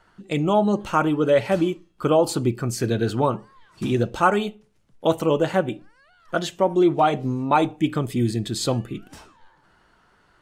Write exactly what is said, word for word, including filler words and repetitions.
A normal parry with a heavy could also be considered as one. You either parry or throw the heavy. That is probably why it might be confusing to some people.